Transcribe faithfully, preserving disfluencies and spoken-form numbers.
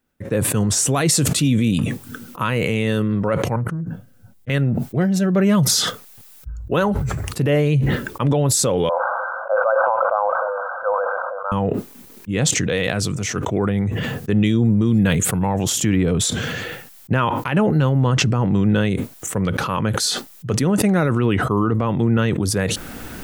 that film, Slice of T V. I am Brett Parker, and where is everybody else? Well, today I'm going solo. Now, yesterday, as of this recording, the new Moon Knight from Marvel Studios. Now, I don't know much about Moon Knight from the comics, but the only thing that I've really heard about Moon Knight was that